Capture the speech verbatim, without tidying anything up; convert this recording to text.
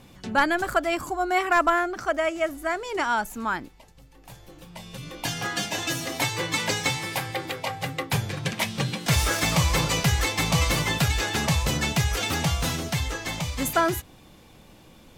به نام خدای خوب و مهربان، خدای زمین و آسمان. دوستان